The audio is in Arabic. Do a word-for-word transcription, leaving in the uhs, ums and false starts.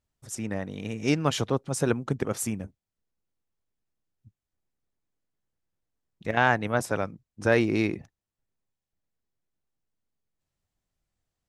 في سينا يعني ايه إيه النشاطات مثلا اللي ممكن تبقى في سينا؟ يعني مثلا زي ايه؟